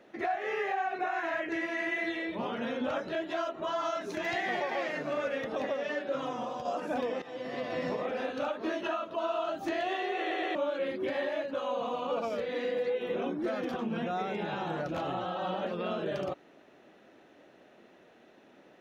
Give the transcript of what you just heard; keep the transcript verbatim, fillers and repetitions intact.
गई है मैडी हुण लुट जा पासे मुर्गे दोसे हुण लुट जा पासे मुर्गे दोसे रुक रुक